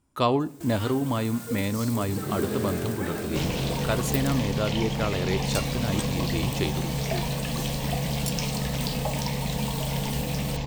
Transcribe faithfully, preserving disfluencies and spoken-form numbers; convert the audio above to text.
കൗൾ നെഹ്റുവുമായും മേനോനുമായും അടുത്ത ബന്ധം പുലർത്തുകയും കരസേനാ മേധാവിയേക്കാളേറെ ശക്തനായിത്തീരുകയും ചെയ്തു.